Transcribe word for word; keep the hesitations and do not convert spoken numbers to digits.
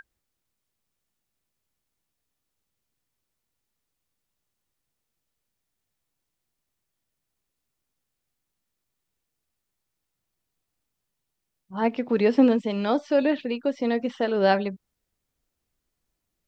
Ah, qué curioso, entonces no solo es rico, sino que es saludable.